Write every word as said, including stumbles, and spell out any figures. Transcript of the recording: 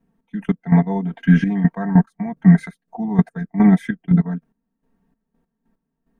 jutud tema loodud režiimi paremaks muutumisest kuuluvad vaid muinasjuttude valka.